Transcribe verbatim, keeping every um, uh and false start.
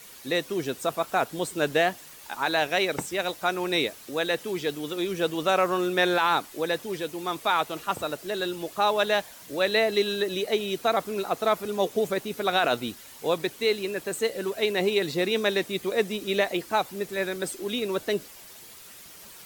لا توجد صفقات مسندة على غير الصيغ القانونية، ولا توجد يوجد ضرر للمال العام، ولا توجد منفعة حصلت لا للمقاولة ولا لأي طرف من الأطراف الموقوفة في الغرض، وبالتالي نتساءل أين هي الجريمة التي تؤدي إلى إيقاف مثل هذا المسؤولين والتنكيل